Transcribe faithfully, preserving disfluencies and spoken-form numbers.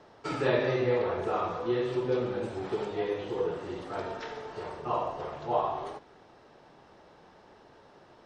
是在那天晚上，耶稣跟门徒中间坐的这一块讲道讲话。